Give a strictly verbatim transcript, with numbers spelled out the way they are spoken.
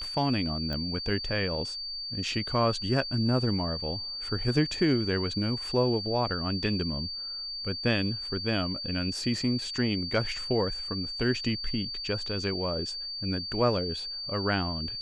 fawning on them with their tails, and she caused yet another marvel, for hitherto there was no flow of water on Dindymum, but then, for them, an unceasing stream gushed forth from the thirsty peak just as it was, and the dwellers around